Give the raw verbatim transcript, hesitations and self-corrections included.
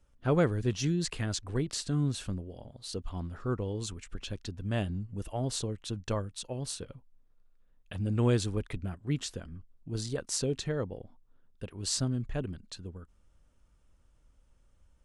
However, the Jews cast great stones from the walls upon the hurdles which protected the men, with all sorts of darts also. And the noise of what could not reach them was yet so terrible that it was some impediment to the work.